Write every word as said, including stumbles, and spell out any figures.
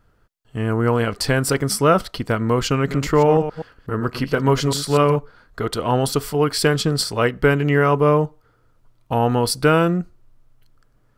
And we only have ten seconds left. Keep that motion under control. Remember, keep that motion slow. Go to almost a full extension, slight bend in your elbow. Almost done.